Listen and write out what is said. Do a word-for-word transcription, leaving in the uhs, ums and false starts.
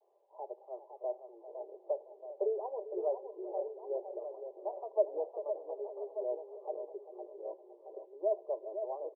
have a conversation about it. But, but it almost feels like you have the U S government. Not talk about the U S government, how they deal, how they deal. The U S government, the one that